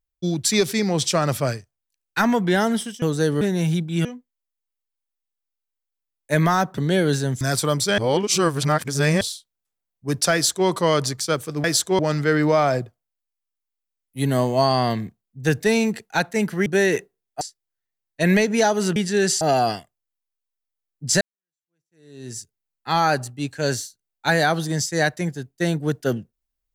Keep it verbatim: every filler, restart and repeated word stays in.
who Teofimo's trying to fight? I'm going to be honest with you. Jose Ramirez, he beat him. And my premier is in. That's what I'm saying. All the surface not because they him. With tight scorecards, except for the white score one very wide. You know, um, the thing, I think, bit, and maybe I was a just uh, with his odds because I, I was going to say, I think the thing with the